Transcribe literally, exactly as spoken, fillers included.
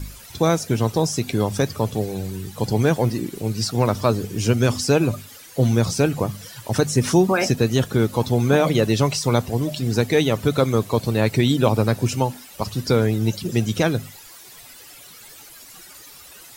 Toi, ce que j'entends, c'est que en fait, quand on quand on meurt, on dit on dit souvent la phrase « je meurs seul », on meurt seul, quoi. En fait, c'est faux. Ouais. C'est-à-dire que quand on meurt, il y a des gens qui sont là pour nous, qui nous accueillent, un peu comme quand on est accueilli lors d'un accouchement par toute une équipe médicale.